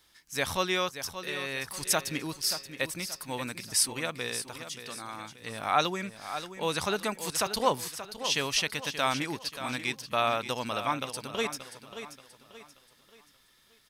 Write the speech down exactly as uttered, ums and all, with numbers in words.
זה יכול להיות קבוצת מיעוט אתנית, כמו נגיד בסוריה, תחת שלטון העלווים, או זה יכול להיות גם קבוצת רוב שעושקת את המיעוט, כמו נגיד בדרום הלבן בארצות הברית.